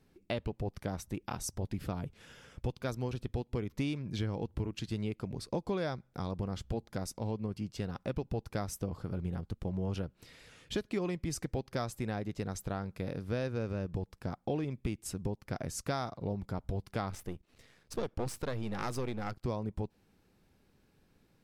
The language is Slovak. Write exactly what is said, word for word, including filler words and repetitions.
Apple Podcasty a Spotify. Podcast môžete podporiť tým, že ho odporúčite niekomu z okolia alebo náš podcast ohodnotíte na Apple Podcastoch, veľmi nám to pomôže. Všetky olympijské podcasty nájdete na stránke w w w bodka olympic bodka es ka lomka podcasty. Svoje postrehy, názory na aktuálny podcast